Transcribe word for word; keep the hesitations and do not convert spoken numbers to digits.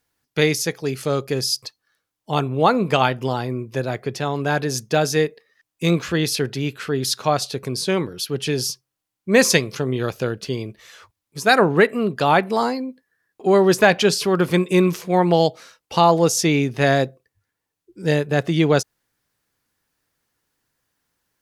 basically focused on one guideline that I could tell, and that is, does it increase or decrease cost to consumers, which is missing from year thirteen. Was that a written guideline, or was that just sort of an informal policy that that, that the U S